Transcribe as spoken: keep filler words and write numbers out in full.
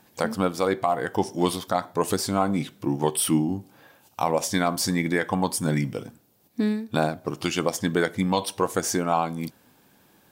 tak jsme vzali pár jako v uvozovkách profesionálních průvodců a vlastně nám se nikdy jako moc nelíbili. Hmm. Ne, protože vlastně byli taky moc profesionální.